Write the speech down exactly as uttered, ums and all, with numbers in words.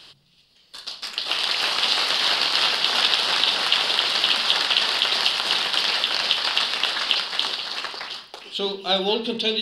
So I will continue